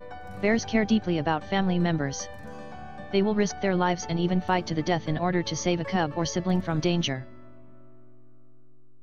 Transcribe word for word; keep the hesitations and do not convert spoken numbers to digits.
Bears care deeply about family members. They will risk their lives and even fight to the death in order to save a cub or sibling from danger.